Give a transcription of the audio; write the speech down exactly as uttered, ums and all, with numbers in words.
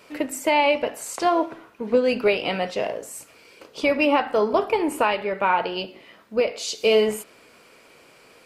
could say, but still really great images. Here we have the look inside your body, which is